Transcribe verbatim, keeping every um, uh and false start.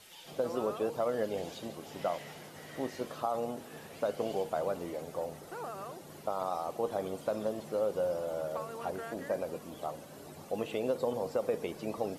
但是我觉得台湾人民很清楚知道，富士康在中国百万的员工，那郭台铭三分之二的财富在那个地方。我们选一个总统是要被北京控